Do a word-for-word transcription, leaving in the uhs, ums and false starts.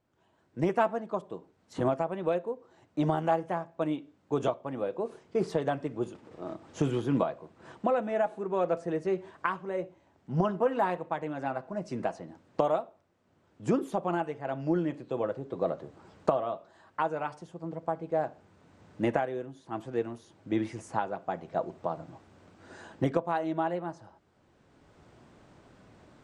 नेता पनि कस्तो क्षमता पनि भएको, इमानदारिता पनि को जग पनि भएको, केही सैद्धान्तिक बुझ सुझबुझ पनि भएको। मलाई मेरा पूर्व अध्यक्षले चाहिँ आफूलाई मन पनि लागेको पार्टीमा जाँदा कुनै चिन्ता छैन, तर जुन सपना देखाएर मूल नेतृत्वबाट थियो त्यो गलत थियो। तर आज राष्ट्रिय स्वतन्त्र पार्टीका नेताहरू हेर्नुहोस्, सांसद हेर्नुहोस्, विविधशील साझा पार्टीका उत्पादन हो। नेकपा एमालेमा छ,